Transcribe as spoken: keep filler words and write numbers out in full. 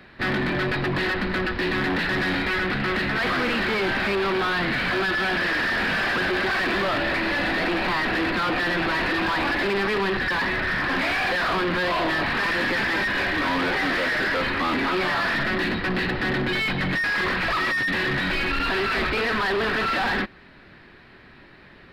like what he did, Single Line, and My Brother, with the different look that he had, but it's all done in black and white. I mean, everyone's got their own version of all the different... All the different, that's fun. Yeah. And it's a thing of my liver done.